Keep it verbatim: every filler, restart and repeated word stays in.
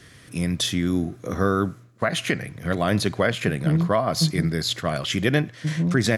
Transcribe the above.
into her questioning, her lines of questioning mm-hmm. on cross mm-hmm. in this trial. She didn't mm-hmm. present